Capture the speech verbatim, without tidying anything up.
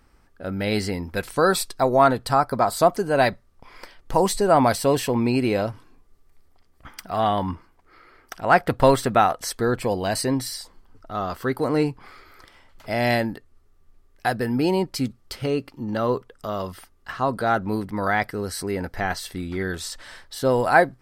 Amazing. But first, I want to talk about something that I posted on my social media. Um, I like to post about spiritual lessons uh, frequently, and I've been meaning to take note of how God moved miraculously in the past few years. So I